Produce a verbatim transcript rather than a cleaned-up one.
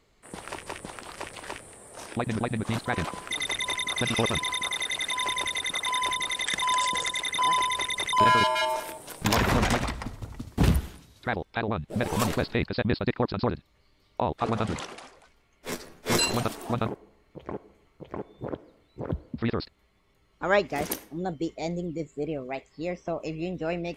Lightning, lightning with James Kraken. twenty-four fun. Travel, title one, medical money, quest, fade, cassette, miss, a dick corpse unsorted. All, hot one hundred. one hundred, one hundred. Free thirst. Alright guys, I'm gonna be ending this video right here. So if you enjoy, make